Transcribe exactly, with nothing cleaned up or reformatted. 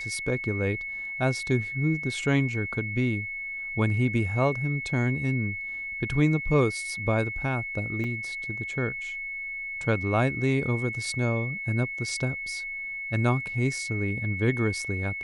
to speculate as to who the stranger could be, when he beheld him turn in between the posts by the path that leads to the church, tread lightly over the snow and up the steps, and knock hastily and vigorously at